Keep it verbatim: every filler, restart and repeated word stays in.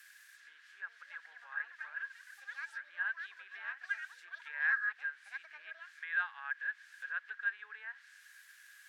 मिगी अपने मोबाइल पर सुनिया की मिले जे गैस एजेंसी ने मेरा आर्डर रद्द करी ओड़ेआ।